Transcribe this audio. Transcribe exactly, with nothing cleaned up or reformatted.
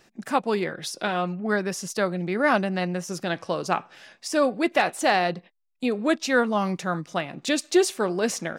couple years um, where this is still going to be around, and then this is going to close up. So with that said, you know, what's your long-term plan? Just just for listeners,